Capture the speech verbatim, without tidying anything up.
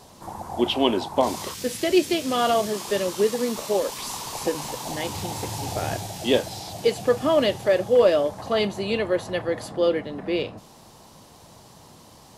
Which one is bunk? The steady-state model has been a withering corpse since nineteen sixty-five. Yes. Its proponent, Fred Hoyle, claims the universe never exploded into being.